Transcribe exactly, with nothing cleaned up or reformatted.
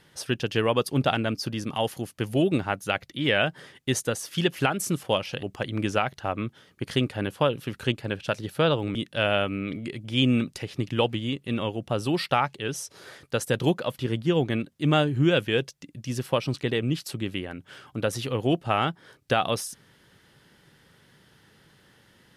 Was Richard J. Roberts unter anderem zu diesem Aufruf bewogen hat, sagt er, ist, dass viele Pflanzenforscher in Europa ihm gesagt haben, wir kriegen keine, wir kriegen keine staatliche Förderung. Die ähm, Gentechnik-Lobby in Europa so stark ist, dass der Druck auf die Regierungen immer höher wird, diese Forschungsgelder eben nicht zu gewähren. Und dass sich Europa da aus